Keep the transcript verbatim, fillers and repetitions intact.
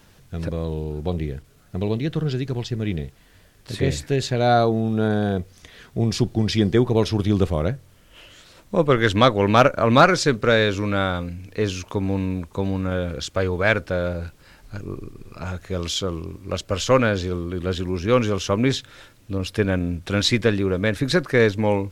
amb el bon dia. Amb el bon dia tornes a dir que vols ser mariner. Sí. Aquest serà una, un subconscient teu que vol sortir de fora? Oh, perquè és maco. El mar, el mar sempre és, una, és com, un, com un espai obert a, a, a que els, les persones i, el, i les il·lusions i els somnis doncs tenen, transiten lliurement. Fixa't que és molt,